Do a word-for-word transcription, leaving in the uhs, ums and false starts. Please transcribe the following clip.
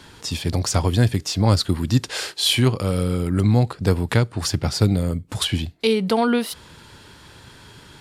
Et donc ça revient effectivement à ce que vous dites sur euh, le manque d'avocats pour ces personnes euh, poursuivies. Et dans le